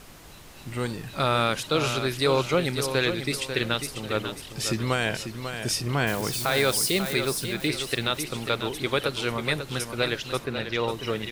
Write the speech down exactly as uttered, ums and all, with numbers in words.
Джонни. А, что же ты сделал, Джонни? Мы сказали в две тысячи тринадцатом году. Седьмая. Это седьмая ось. ай о эс семь появился в две тысячи тринадцатом году, и в этот же момент мы сказали, что ты наделал, Джонни.